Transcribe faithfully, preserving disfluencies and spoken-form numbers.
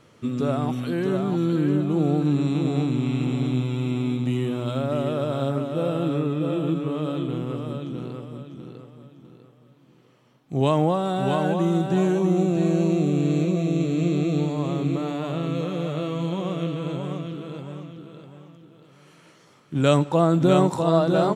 تحل بهذا البلد ووالد وما ولد لقد خلق